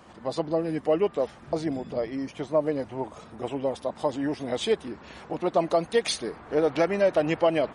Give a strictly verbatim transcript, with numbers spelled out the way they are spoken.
Возобновление полетов Азимута и исчезновение двух государств Абхазии и Южной Осетии, вот в этом контексте, это для меня это непонятно.